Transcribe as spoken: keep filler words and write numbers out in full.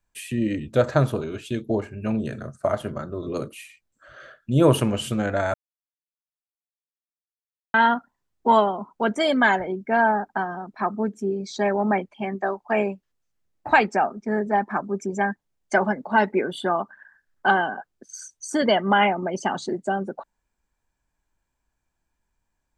去在探索游戏过程中也能发现蛮多的乐趣。你有什么室内的爱好？啊，我我自己买了一个呃跑步机，所以我每天都会快走，就是在跑步机上走很快，比如说呃四点 mile 每小时这样子